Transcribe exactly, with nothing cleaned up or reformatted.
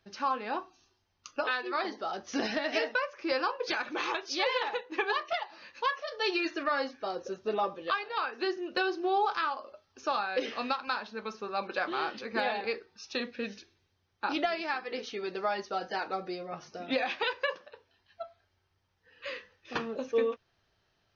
Natalia. And the Rosebuds. It was basically a lumberjack match. Yeah. why, can't, why couldn't they use the Rosebuds as the lumberjack? I know. There's there was more outside on that match than there was for the lumberjack match. Okay. Yeah. It's stupid. You know you have an issue with the Rosebuds outnumber your roster. Yeah. Oh, that's good.